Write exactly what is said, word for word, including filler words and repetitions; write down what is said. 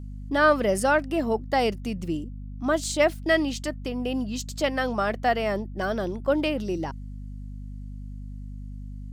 ನಾವ್ ರೆಸಾರ್ಟ್‌ಗೆ ಹೋಗ್ತಾ ಇರ್ತಿದ್ವಿ ಮತ್ ಶೆಫ್ ನನ್ ಇಷ್ಟದ್ ತಿಂಡಿನ್ ಇಷ್ಟ್ ಚೆನ್ನಾಗ್ ಮಾಡ್ತಾರೆ ಅಂತ ನಾನ್ ಅನ್ಕೊಂಡೇ ಇರ್ಲಿಲ್ಲ.